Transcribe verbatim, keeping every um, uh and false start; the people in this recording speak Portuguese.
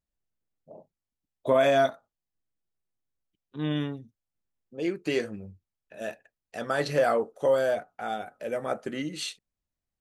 Qual é a... Hum, meio termo. É, é mais real. Qual é a... Ela é uma atriz